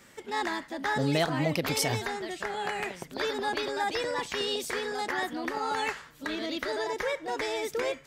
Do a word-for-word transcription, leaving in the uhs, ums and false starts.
Oh merde, il manquait plus que ça.